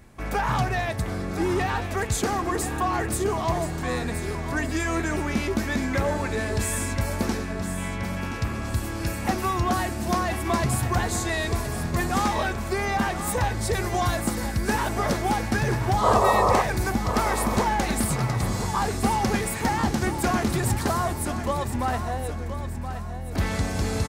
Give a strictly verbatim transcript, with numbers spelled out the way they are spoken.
About it! The aperture was far too open for you to even notice. And the light blinds my expression, and all of the attention was never what they wanted in the first place. I've always had the darkest clouds above my head.